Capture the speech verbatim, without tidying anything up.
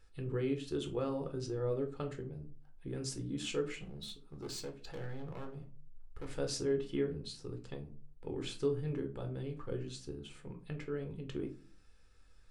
enraged as well as their other countrymen against the usurpations of the sectarian army, professed their adherence to the king, but were still hindered by many prejudices from entering into a